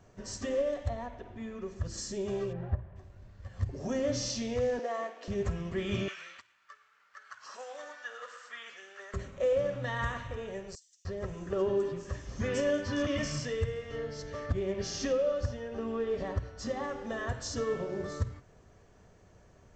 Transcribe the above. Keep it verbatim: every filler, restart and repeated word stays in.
Stare at the beautiful scene, wishing I could breathe. Hold the feeling in my hands and blow you. Feel to pieces, and it shows in the way I tap my toes.